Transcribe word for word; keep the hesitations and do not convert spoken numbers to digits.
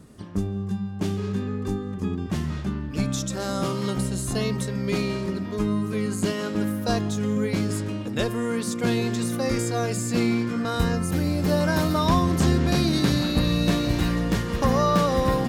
Each town looks the same to me, the movies and the factories, and every stranger's face I see reminds me that I long to be home.